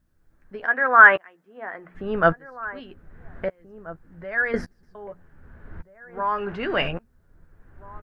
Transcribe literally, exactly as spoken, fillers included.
The underlying idea and theme of the tweet is theme of there is no wrongdoing